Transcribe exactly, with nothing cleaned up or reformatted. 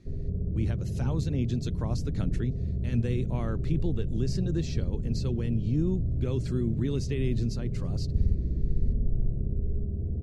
We have a thousand agents across the country, and they are people that listen to this show. And so when you go through Real Estate Agents I Trust,